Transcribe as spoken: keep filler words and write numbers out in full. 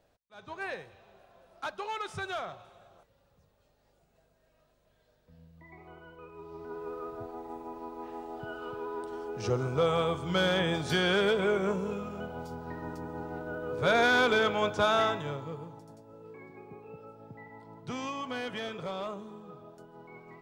Adorez. Adorons le Seigneur. Je lève mes yeux vers les montagnes, d'où me viendra